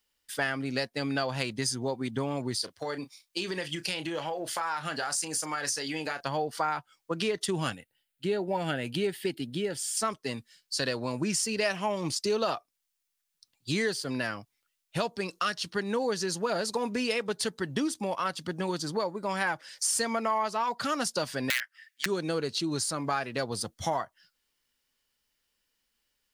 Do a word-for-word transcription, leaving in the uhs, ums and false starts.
family, let them know, hey, this is what we're doing. We're supporting. Even if you can't do the whole five hundred. I seen somebody say you ain't got the whole five. Well, give two hundred, give one hundred, give fifty, give something so that when we see that home still up years from now, helping entrepreneurs as well. It's going to be able to produce more entrepreneurs as well. We're going to have seminars, all kind of stuff in there. You would know that you was somebody that was a part